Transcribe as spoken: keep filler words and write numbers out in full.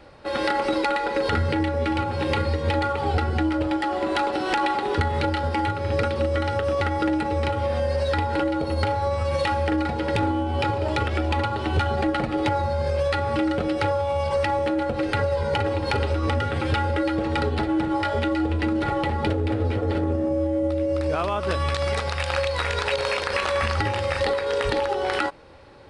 क्या बात है।